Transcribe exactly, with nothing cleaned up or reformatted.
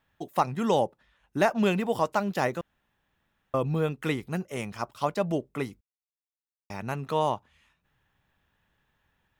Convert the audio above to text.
ฝั่งยุโรปและเมืองที่พวกเขาตั้งใจก็เอ่อเมืองกรีกนั่นเองครับเขาจะบุกกรีกแต่นั่นก็